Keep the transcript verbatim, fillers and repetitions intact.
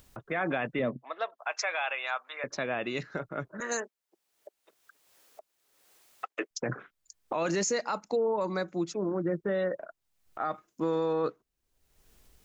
क्या गाती है आप? मतलब अच्छा गा रही हैं आप भी, अच्छा गा रही है। अच्छा। और जैसे आपको मैं पूछूं, जैसे आप